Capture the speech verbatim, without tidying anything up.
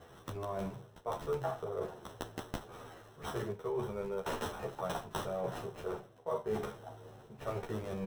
nine buttons, so receiving tools, and then the headphones themselves, which are quite big and chunky and